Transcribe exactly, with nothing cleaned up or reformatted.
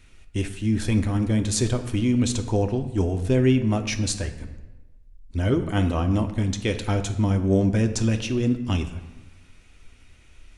If you think I'm going to sit up for you, Mister Caudle, you're very much mistaken. No, and I'm not going to get out of my warm bed to let you in either.